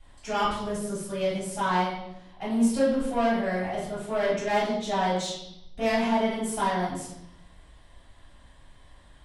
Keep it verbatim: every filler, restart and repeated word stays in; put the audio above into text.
dropped listlessly at his side, and he stood before her as before a dread judge, bareheaded and silent.